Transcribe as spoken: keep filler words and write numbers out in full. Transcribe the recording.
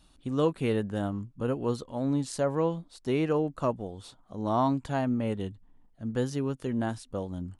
He located them, but it was only several staid old couples, a long time mated, and busy with their nest building.